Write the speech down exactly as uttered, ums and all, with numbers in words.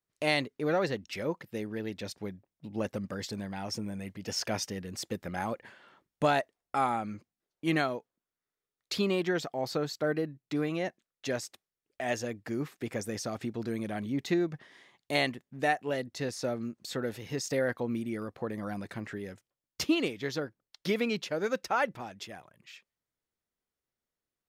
And it was always a joke. They really just would let them burst in their mouths and then they'd be disgusted and spit them out. But, um, you know, teenagers also started doing it just as a goof because they saw people doing it on YouTube. And that led to some sort of hysterical media reporting around the country of teenagers are giving each other the Tide Pod challenge.